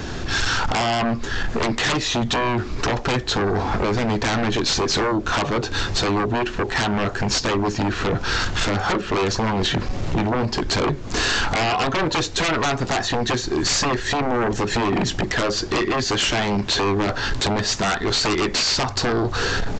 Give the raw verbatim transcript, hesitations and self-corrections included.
Um, in case you do drop it or there's any damage, it's, it's all covered, so your beautiful camera can stay with you for, for hopefully as long as you, you want it to. Uh, I'm going to just turn it around to the back so you can just see a few more of the views, because it is a shame to, uh, to miss that. You'll see it's subtle,